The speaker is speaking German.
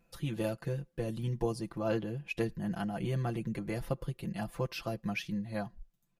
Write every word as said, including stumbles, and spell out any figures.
Triwerke Berlin-Borsigwalde stellten in einer ehemaligen Gewehrfabrik in Erfurt Schreibmaschinen her.